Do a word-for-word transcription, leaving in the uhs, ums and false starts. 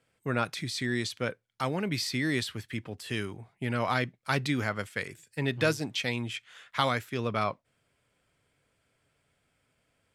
we're not too serious, but I want to be serious with people too. You know, I, I do have a faith, and it mm-hmm. doesn't change how I feel about